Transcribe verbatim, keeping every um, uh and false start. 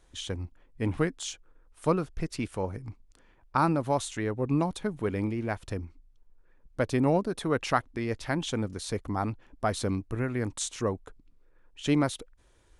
in which, full of pity for him, Anne of Austria would not have willingly left him. But in order to attract the attention of the sick man by some brilliant stroke, she must